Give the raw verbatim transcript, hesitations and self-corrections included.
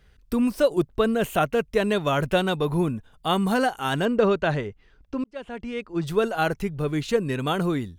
तुमचं उत्पन्न सातत्याने वाढताना बघून आम्हाला आनंद होत आहे. तुमच्यासाठी एक उज्ज्वल आर्थिक भविष्य निर्माण होईल!